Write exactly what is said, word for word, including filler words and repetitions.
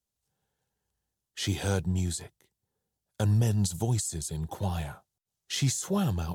She heard music and men's voices in choir. She swam out